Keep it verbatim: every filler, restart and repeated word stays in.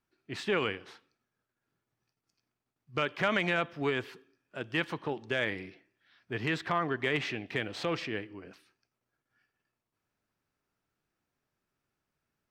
He still is. But coming up with a difficult day that his congregation can associate with,